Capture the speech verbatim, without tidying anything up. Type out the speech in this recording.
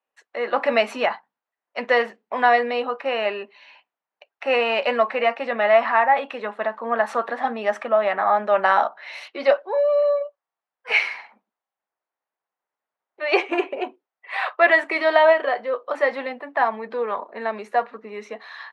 eh, lo que me decía. Entonces, una vez me dijo que él, que él no quería que yo me alejara y que yo fuera como las otras amigas que lo habían abandonado. Y yo, mm. Pero es que yo la verdad, yo, o sea, yo lo intentaba muy duro en la amistad porque yo decía,